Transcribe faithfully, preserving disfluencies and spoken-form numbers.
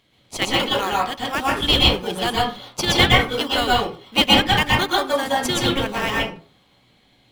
tránh việc lọt thất thoát dữ liệu của người dân chưa đáp ứng yêu cầu, việc cấp căn cước công dân chưa được hoàn thành.